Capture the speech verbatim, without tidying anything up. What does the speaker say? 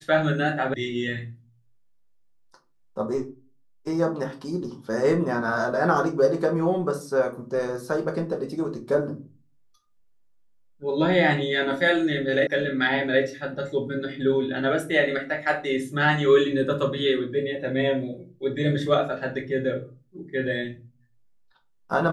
فاهمه انها تعبانه ايه يعني. طب ايه؟ ايه يا ابني احكي لي فاهمني، انا قلقان عليك بقالي كام يوم، بس كنت سايبك انت اللي تيجي وتتكلم. والله يعني انا فعلا لما لقيت اتكلم معاه ما لقيتش حد اطلب منه حلول. انا بس يعني محتاج حد يسمعني يقول لي ان ده طبيعي والدنيا تمام و- والدنيا مش واقفه لحد كده وكده يعني. انا